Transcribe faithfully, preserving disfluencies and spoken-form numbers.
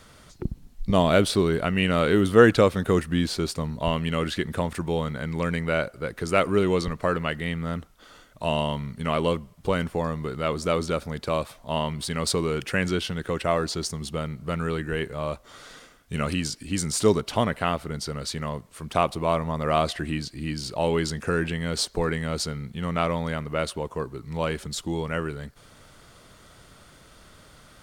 No, absolutely. I mean, uh, it was very tough in Coach B's system, um, you know, just getting comfortable and, and learning that, that, because that really wasn't a part of my game then. Um, you know, I loved playing for him, but that was that was definitely tough. Um, so, you know, so the transition to Coach Howard's system's been been really great. Uh, you know, he's he's instilled a ton of confidence in us. You know, from top to bottom on the roster, he's he's always encouraging us, supporting us, and you know, not only on the basketball court, but in life and school and everything.